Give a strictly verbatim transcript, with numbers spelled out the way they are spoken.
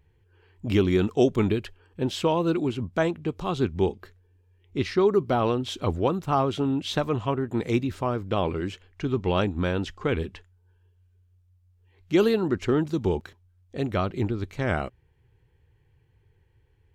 Gillian opened it and saw that it was a bank deposit book. It showed a balance of one thousand seven hundred eighty-five dollars to the blind man's credit. Gillian returned the book and got into the cab.